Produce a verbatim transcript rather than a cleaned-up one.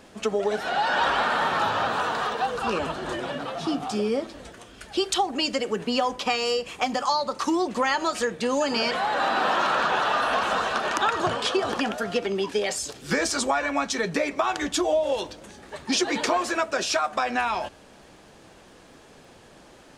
comfortable with? Yeah, he did. He told me that it would be okay and that all the cool grandmas are doing it. I'm gonna kill him for giving me this. This is why I didn't want you to date. Mom, you're too old. You should be closing up the shop by now.